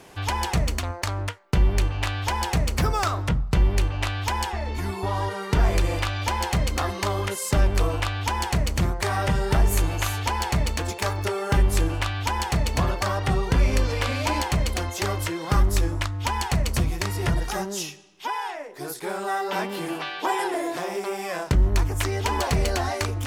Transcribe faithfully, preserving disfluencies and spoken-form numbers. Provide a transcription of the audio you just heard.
Cause girl, I like you. Wait a minute. Hey, yeah. I can see it the way you like